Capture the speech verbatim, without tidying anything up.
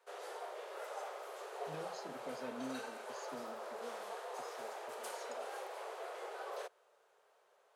And also because I know that the soul of the world is self-revelation.